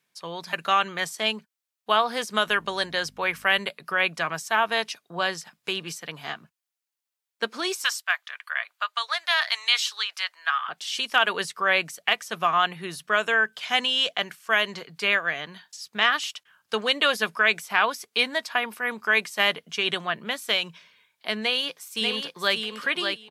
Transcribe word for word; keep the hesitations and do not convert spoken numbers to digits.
Sold had gone missing while his mother Belinda's boyfriend, Greg Domasavich, was babysitting him. The police suspected Greg, but Belinda initially did not. She thought it was Greg's ex Yvonne, whose brother Kenny and friend Darren smashed the windows of Greg's house in the time frame Greg said Jayden went missing, and they seemed they like seemed pretty like